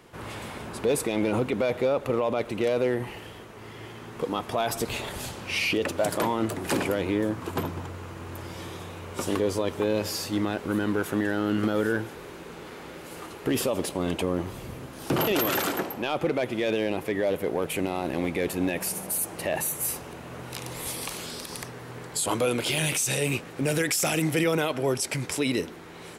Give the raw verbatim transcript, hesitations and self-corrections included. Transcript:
So basically I'm going to hook it back up, put it all back together, put my plastic shit back on, which is right here. This thing goes like this. You might remember from your own motor. Pretty self-explanatory. Anyway, now I put it back together and I figure out if it works or not, and we go to the next tests. So I'm by the mechanic saying another exciting video on outboards completed.